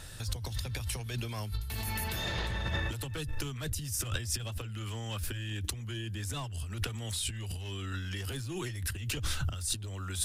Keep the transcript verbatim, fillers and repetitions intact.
reste encore très perturbé demain. La tempête Mathis et ses rafales de vent a fait tomber des arbres, notamment sur les réseaux électriques. Ainsi, dans le